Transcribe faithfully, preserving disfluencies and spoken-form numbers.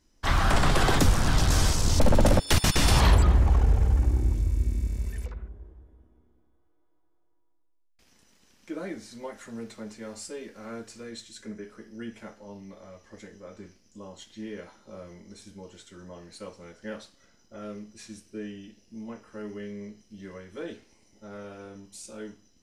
G'day, this is Mike from Red twenty R C. Uh, today's just going to be a quick recap on a project that I did last year. Um, this is more just to remind myself than anything else. Um, this is the Microwing U A V. Um, so